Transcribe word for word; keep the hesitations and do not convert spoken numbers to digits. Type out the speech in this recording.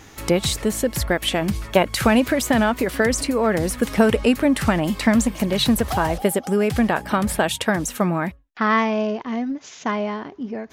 Ditch the subscription. Get twenty percent off your first two orders with code apron twenty. Terms and conditions apply. Visit blue apron dot com slash terms for more. Hi, I'm Saya, your